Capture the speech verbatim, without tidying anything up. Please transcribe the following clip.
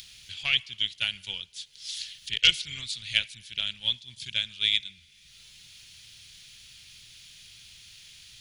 heute durch dein Wort. Wir öffnen unsere Herzen für dein Wort und für dein Reden.